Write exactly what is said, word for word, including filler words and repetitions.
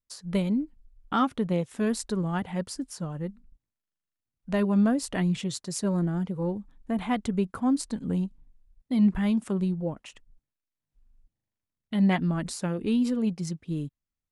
Then, after their first delight had subsided, they were most anxious to sell an article that had to be constantly and painfully watched, and that might so easily disappear.